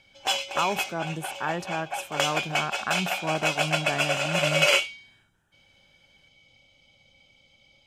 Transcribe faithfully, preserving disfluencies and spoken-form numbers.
Aufgaben des Alltags vor lauter Anforderungen deiner Lieben.